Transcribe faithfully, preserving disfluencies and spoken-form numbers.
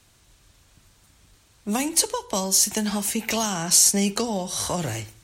Faint o bobl sydd yn hoffi glas neu goch orau?